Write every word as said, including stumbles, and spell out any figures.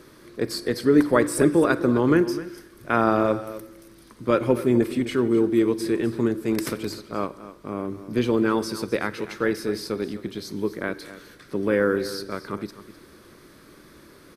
It's, it's really quite simple at the moment, uh, but hopefully in the future we will be able to implement things such as uh, uh, visual analysis of the actual traces so that you could just look at the layers uh, computationally.